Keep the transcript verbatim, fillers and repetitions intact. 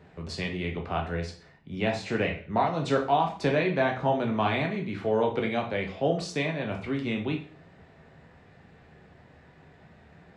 of the San Diego Padres yesterday. Marlins are off today back home in Miami before opening up a homestand in a three-game week